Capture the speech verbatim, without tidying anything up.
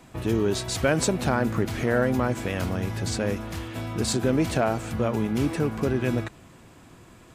do is spend some time preparing my family to say, this is going to be tough, but we need to put it in the